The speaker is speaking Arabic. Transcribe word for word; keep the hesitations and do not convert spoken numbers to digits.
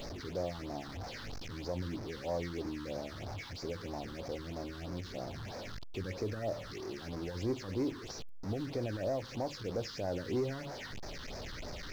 وده مع نظام ال إيه آي والحاسبات المعلومات عموما يعني. فكده كده يعني الوظيفة دي ممكن ألاقيها في مصر، بس هلاقيها